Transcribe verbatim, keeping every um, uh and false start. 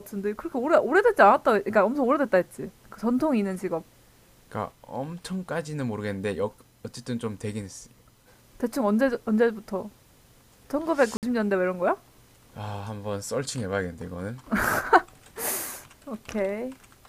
같은데 그렇게 오래 오래됐지 않았다. 그러니까 엄청 오래됐다 했지. 그 전통이 있는 직업. 그러니까 엄청까지는 모르겠는데 역 어쨌든 좀 되긴 했어. 대충 언제 언제부터? 천구백구십 년대 뭐 이런 거야? 아 한번 썰칭 해봐야겠는데 이거는. 오케이.